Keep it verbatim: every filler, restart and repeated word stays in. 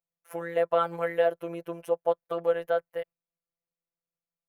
फुडलें पान म्हणल्यार तुमी तुमचो पत्तो बरयतात तें.